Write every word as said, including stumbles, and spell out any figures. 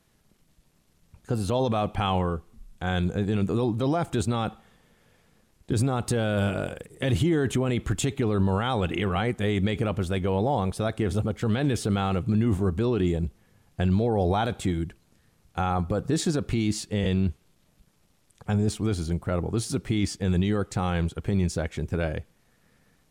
because it's all about power. And you know, the, the left is not does not uh, adhere to any particular morality, right? They make it up as they go along. So that gives them a tremendous amount of maneuverability and and moral latitude. Uh, but this is a piece in, and this this is incredible. This is a piece in the New York Times opinion section today.